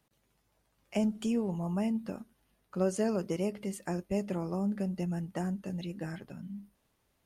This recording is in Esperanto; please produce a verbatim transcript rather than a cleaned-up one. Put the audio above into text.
En tiu momento Klozelo direktis al Petro longan demandantan rigardon.